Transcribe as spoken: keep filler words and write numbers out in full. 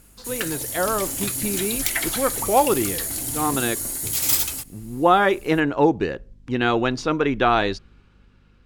In this era of peak T V, it's where quality is. Dominic, why in an obit, you know, when somebody dies,